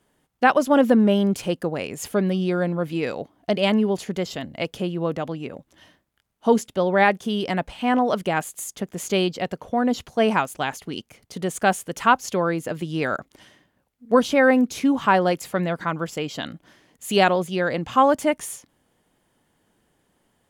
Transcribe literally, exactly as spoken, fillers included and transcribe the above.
That was one of the main takeaways from the Year in Review, an annual tradition at K U O W. Host Bill Radke and a panel of guests took the stage at the Cornish Playhouse last week to discuss the top stories of the year. We're sharing two highlights from their conversation: Seattle's year in politics